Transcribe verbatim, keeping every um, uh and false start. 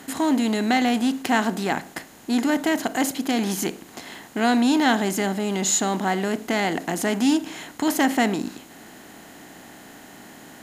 souffrant d'une maladie cardiaque. Il doit être hospitalisé. Ramin a réservé une chambre à l'hôtel Azadi pour sa famille.